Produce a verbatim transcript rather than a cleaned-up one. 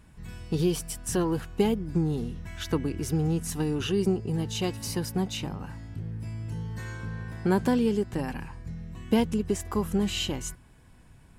Есть целых пять дней, чтобы изменить свою жизнь и начать все сначала. Наталья Литера. Пять лепестков на счастье.